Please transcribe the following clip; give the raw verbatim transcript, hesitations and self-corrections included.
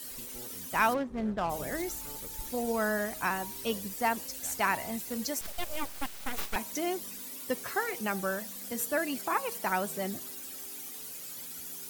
thousand dollars for uh, exempt status. And just to give you a perspective, the current number is thirty-five thousand dollars